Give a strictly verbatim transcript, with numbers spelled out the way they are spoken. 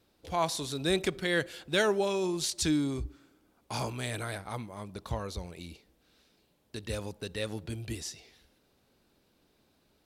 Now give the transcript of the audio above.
apostles and then compare their woes to, oh man, I, I'm, I'm the car's on E. The devil, the devil been busy.